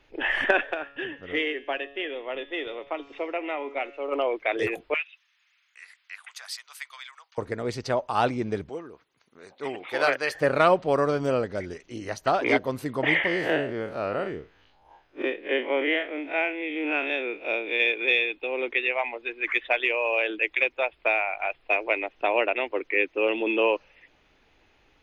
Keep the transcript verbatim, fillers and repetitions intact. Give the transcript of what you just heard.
Pero... Sí, parecido, parecido. Falta, sobra una vocal, sobra una vocal. Eh, y después... Escucha, siendo cinco mil uno, ¿por qué no habéis echado a alguien del pueblo? Tú quedas desterrado por orden del alcalde. Y ya está, ya con cinco mil podéis ir a radio. Eh, podría contar una anécdota de, de todo lo que llevamos desde que salió el decreto hasta, hasta, bueno, hasta ahora, ¿no? Porque todo el mundo...